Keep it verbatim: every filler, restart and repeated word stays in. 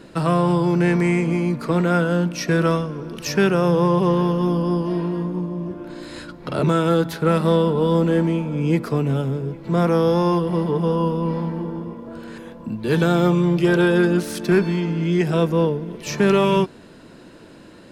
بهانه می کند چرا چرا غمت رها نمی کند مرا، دلم گرفته بی هوا چرا.